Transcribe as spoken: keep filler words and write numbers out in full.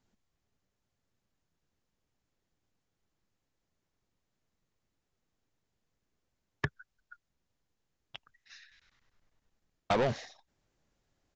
Ah bon?